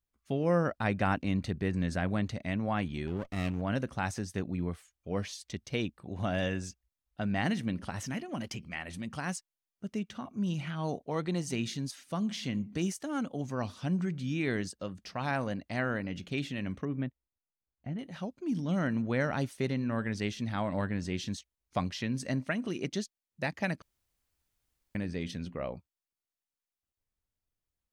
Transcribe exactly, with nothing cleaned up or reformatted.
before I got into business, I went to N Y U, and one of the classes that we were forced to take was a management class. And I didn't want to take management class, but they taught me how organizations function based on over a hundred years of trial and error and education and improvement. And it helped me learn where I fit in an organization, how an organization functions. And frankly, it just, that kind of organizations grow.